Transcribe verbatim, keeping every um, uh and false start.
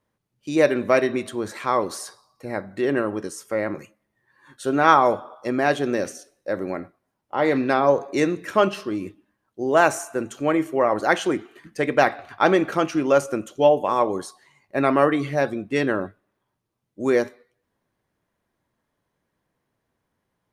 He had invited me to his house to have dinner with his family. So now imagine this, everyone. I am now in country less than twenty-four hours. Actually, take it back. I'm in country less than twelve hours, and I'm already having dinner with